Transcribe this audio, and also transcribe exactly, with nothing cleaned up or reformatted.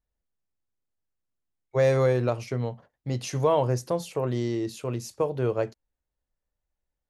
Ouais, ouais, largement. Mais tu vois, en restant sur les, sur les sports de raquette,